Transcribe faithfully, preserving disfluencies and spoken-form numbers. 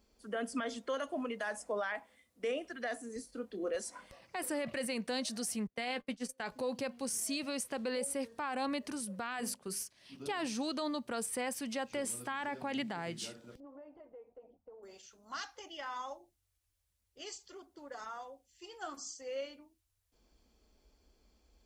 estudantes, mas de toda a comunidade escolar dentro dessas estruturas. Essa representante do Sintep destacou que é possível estabelecer parâmetros básicos que ajudam no processo de atestar a qualidade. No meu entender, tem que ter um eixo material, estrutural, financeiro,